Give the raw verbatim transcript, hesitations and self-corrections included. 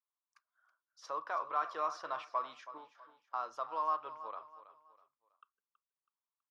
Selka obrátila se na špalíčku a zavolala do dvora.